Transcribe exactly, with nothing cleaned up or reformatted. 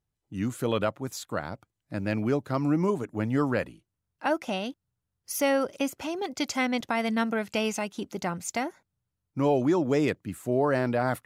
You fill it up with scrap, and then we'll come remove it when you're ready. Okay. So is payment determined by the number of days I keep the dumpster? No, we'll weigh it before and after